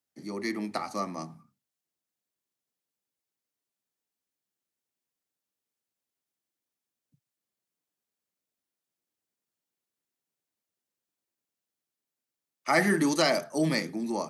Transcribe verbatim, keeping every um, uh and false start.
有这种打算吗？还是留在欧美工作？